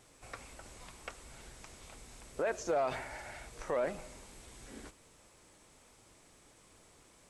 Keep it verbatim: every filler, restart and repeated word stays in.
Let's uh, pray.